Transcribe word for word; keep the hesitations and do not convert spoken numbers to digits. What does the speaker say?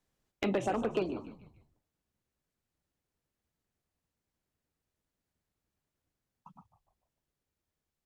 Empezaron pequeños.